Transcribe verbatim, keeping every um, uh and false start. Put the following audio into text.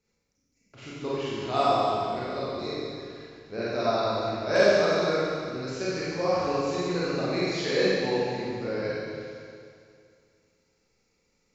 פשוט לא בשבילך, או שתוקף את הרבנים, ואתה מתבאס, ואז אתה מנסה בכוח להוציא ממנו את המיץ שאין בו, כאילו, ו...